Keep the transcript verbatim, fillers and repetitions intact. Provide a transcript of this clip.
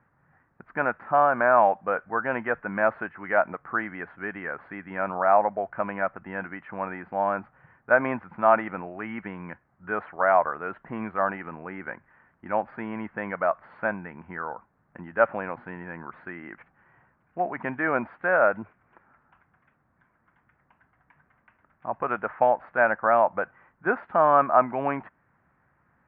It's going to time out, but we're going to get the message we got in the previous video. See the unroutable coming up at the end of each one of these lines? That means it's not even leaving this router. Those pings aren't even leaving. You don't see anything about sending here, and you definitely don't see anything received. What we can do instead, I'll put a default static route, but this time I'm going to